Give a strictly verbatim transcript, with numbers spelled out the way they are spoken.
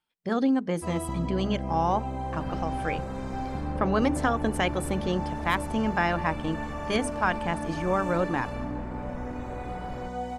building a business, and doing it all alcohol-free. From women's health and cycle syncing to fasting and biohacking, this podcast is your roadmap.